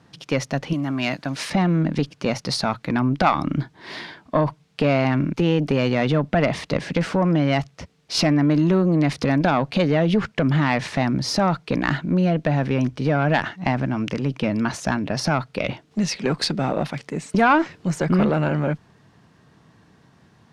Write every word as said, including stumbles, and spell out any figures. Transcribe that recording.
viktigast att hinna med de fem viktigaste sakerna om dagen. Och eh, det är det jag jobbar efter. För det får mig att känna mig lugn efter en dag. Okej, jag har gjort de här fem sakerna. Mer behöver jag inte göra. Även om det ligger en massa andra saker. Det skulle jag också behöva faktiskt. Ja. Måste jag kolla mm. närmare.